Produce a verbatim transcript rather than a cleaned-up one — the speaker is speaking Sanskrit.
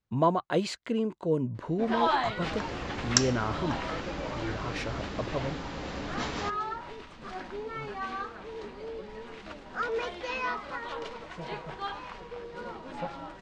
मम ऐस्क्रीम् कोन् भूमौ अपतत् येनाहं निराशः अभवम्।